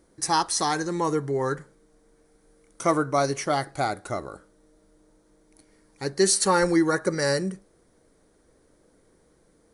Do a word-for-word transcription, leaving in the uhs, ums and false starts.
top side of the motherboard covered by the trackpad cover. At this time, we recommend